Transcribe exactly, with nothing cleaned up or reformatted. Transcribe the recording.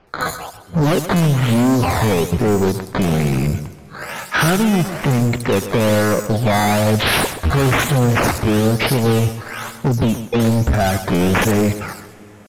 What do you hope they would gain? How do you think that their lives, personally, spiritually, will be impacted if they